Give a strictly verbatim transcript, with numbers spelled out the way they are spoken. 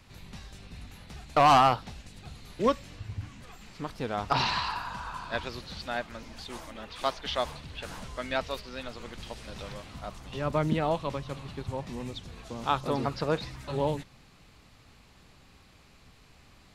Ah! What? Was macht ihr da? Ah. Er hat versucht zu snipen an dem Zug und hat es fast geschafft. Ich hab, bei mir hat es ausgesehen, als ob er getroffen hätte, aber er hat's nicht. Ja, bei mir auch, aber ich habe nicht getroffen und es war... Achtung, also, komm zurück. Wow.